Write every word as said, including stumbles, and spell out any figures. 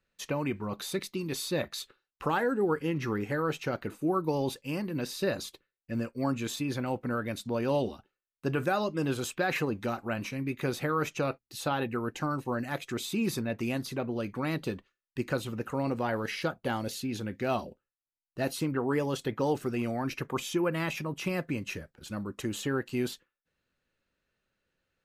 Stony Brook sixteen to six. Prior to her injury, Harris-Chuck had four goals and an assist in the Orange's season opener against Loyola. The development is especially gut-wrenching because Harris-Chuck decided to return for an extra season that the N C double A granted because of the coronavirus shutdown a season ago. That seemed a realistic goal for the Orange to pursue a national championship, as number two Syracuse